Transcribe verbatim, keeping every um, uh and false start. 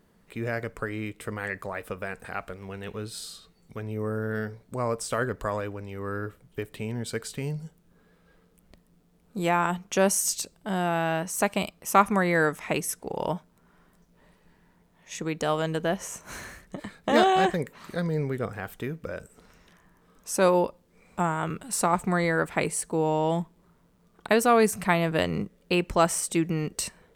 You had a pretty traumatic life event happen when it was, when you were, well, it started probably when you were fifteen or sixteen. Yeah, just uh, second, sophomore year of high school. Should we delve into this? Yeah, I think, I mean, we don't have to, but. So, um, sophomore year of high school, I was always kind of an A-plus student.